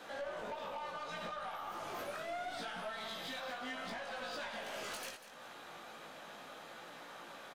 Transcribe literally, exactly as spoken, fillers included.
Separation just a few tenths of a second.